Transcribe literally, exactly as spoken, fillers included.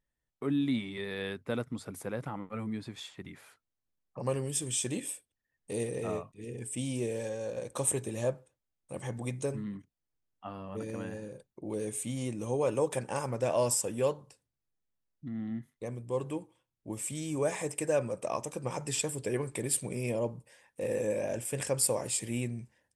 قول لي ثلاث مسلسلات عملهم يوسف الشريف. عمرو يوسف الشريف. آه، اه. آه، في آه، كفرة الإرهاب. أنا بحبه جدا. امم. اه انا كمان. آه، وفي اللي هو اللي هو كان أعمى ده اه الصياد. امم. جامد برضو. وفي واحد كده ما- أعتقد ما حدش شافه تقريبا، كان اسمه إيه يا رب؟ آه، ألفين وخمسة وعشرين.